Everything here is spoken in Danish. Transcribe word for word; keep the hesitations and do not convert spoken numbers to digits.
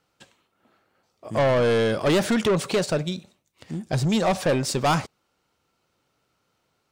Og, øh, og jeg følte, det var en forkert strategi. Mm. Altså min opfattelse var,